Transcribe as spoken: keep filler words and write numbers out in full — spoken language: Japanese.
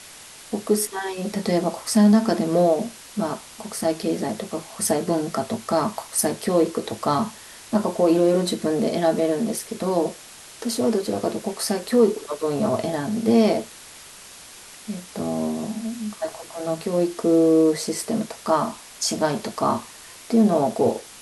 国際、例えば国際の中でも、まあ、国際経済とか国際文化とか国際教育とか、なんかこういろいろ自分で選べるんですけど、私はどちらかというと国際教育の分野を選んで、えっと、外国の教育システムとか違いとかっていうのをこう